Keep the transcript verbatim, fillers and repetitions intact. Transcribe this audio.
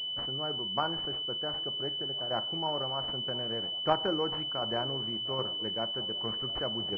să nu aibă bani să-și plătească proiectele care acum au rămas în P N R R. Toată logica de anul viitor legată de construcția bugetului